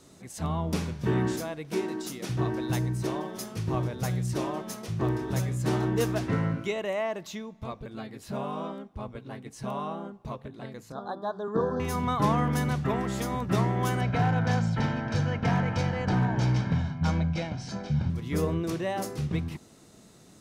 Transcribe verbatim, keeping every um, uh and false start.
It's hard when the pigs try to get at you. Pop it like it's hard, pop it like it's hard, pop it like it's hard. Never get at at you. Pop it like it's hard, pop it like it's hard, pop it like it's hard. I got the rollie on my arm and a potion dough, and I got a best sweet cause I gotta get it on. I'm a gangster, but you all knew that.